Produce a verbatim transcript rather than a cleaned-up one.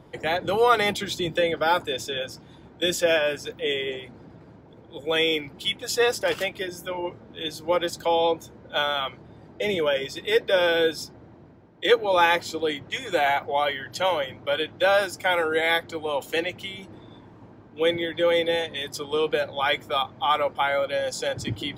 Okay. The one interesting thing about this is this has a lane keep assist, I think is the is what it's called. Um, anyways, it does it will actually do that while you're towing, but it does kind of react a little finicky when you're doing it. It's a little bit like the autopilot in a sense. It keeps